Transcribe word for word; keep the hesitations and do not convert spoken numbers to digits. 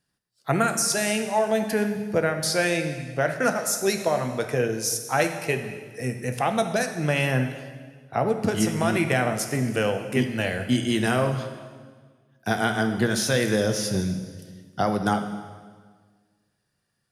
I'm not saying Arlington, but I'm saying better not sleep on them, because I could, if I'm a betting man, I would put you, some money you, down on Stephenville getting there. You, you know, I, I'm going to say this, and I would not